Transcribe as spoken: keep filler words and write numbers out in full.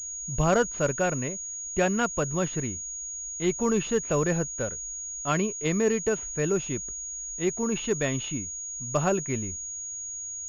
भारत सरकारने त्यांना पद्मश्री एकोणीसशे चौऱ्याहत्तर आणि एमेरिटस फेलोशिप एकोणीसशे ब्याऐंशी बहाल केली.